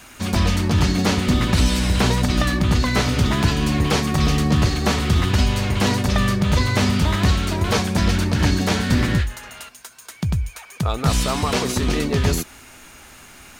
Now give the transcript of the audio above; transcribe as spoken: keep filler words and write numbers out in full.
Она сама по себе невесомая.